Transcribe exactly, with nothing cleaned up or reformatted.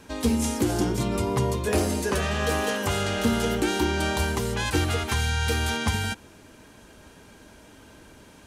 quizás no vendrá.